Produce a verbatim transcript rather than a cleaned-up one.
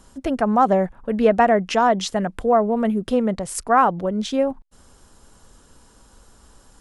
You'd think a mother would be a better judge than a poor woman who came into scrub, wouldn't you?